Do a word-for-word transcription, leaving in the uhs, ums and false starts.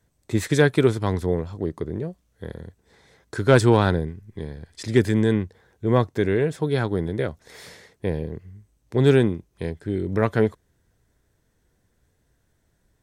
디스크 잡기로서 방송을 하고 있거든요. 예, 그가 좋아하는 예, 즐겨 듣는 음악들을 소개하고 있는데요. 예, 오늘은 예, 그 무라카미